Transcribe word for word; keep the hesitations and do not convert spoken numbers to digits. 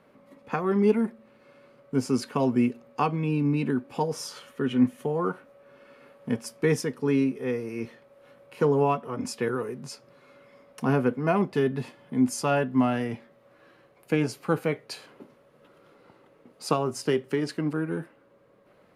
power meter. This is called the OmniMeter Pulse version four. It's basically a kilowatt on steroids. I have it mounted inside my Phase Perfect solid state phase converter.